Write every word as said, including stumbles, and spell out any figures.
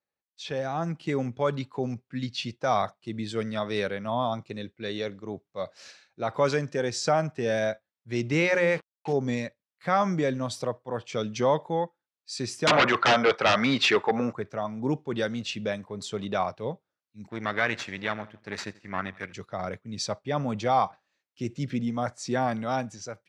C'è anche un po' di complicità che bisogna avere, no, anche nel player group. La cosa interessante è vedere come cambia il nostro approccio al gioco se stiamo giocando tra amici o comunque tra un gruppo di amici ben consolidato, in cui magari ci vediamo tutte le settimane per giocare, quindi sappiamo già che tipi di mazzi hanno, anzi sappiamo